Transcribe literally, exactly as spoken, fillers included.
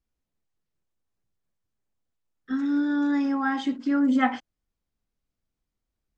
Ah, eu acho que eu já.